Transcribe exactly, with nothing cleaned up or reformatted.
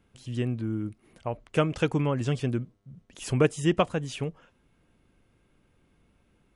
qui viennent de... Alors, quand même très commun, les gens qui, viennent de, qui sont baptisés par tradition.